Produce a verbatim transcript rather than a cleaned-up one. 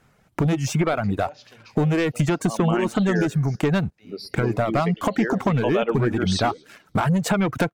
보내주시기 바랍니다. 오늘의 디저트송으로 선정되신 분께는 별다방 커피 쿠폰을 보내드립니다. 많은 참여 부탁드립니다.